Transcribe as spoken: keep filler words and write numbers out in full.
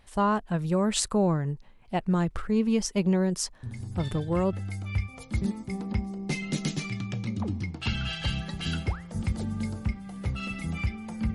thought of your scorn at my previous ignorance of the world.